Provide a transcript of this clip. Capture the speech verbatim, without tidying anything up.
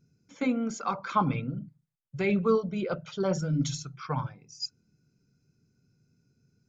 things are coming, they will be a pleasant surprise.